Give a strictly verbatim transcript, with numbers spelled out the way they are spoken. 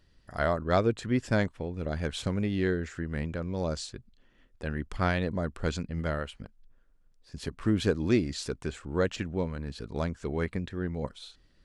I ought rather to be thankful that I have so many years remained unmolested than repine at my present embarrassment, since it proves at least that this wretched woman is at length awakened to remorse.